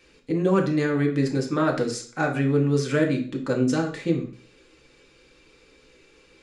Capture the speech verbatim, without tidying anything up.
In ordinary business matters, everyone was ready to consult him.